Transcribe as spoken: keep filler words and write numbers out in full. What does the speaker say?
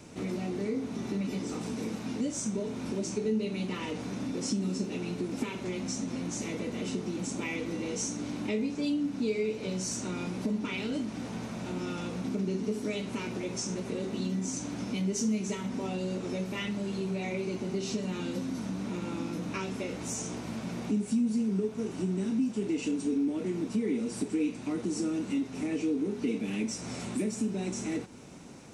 Remember to make it softer. This book was given by my dad because he knows that I'm into fabrics and then said that I should be inspired with this. Everything here is um, compiled um, from the different fabrics in the Philippines, and this is an example of a family wearing the traditional um, outfits. Infusing local Hinabi traditions with modern materials to create artisan and casual workday bags, Vesti bags add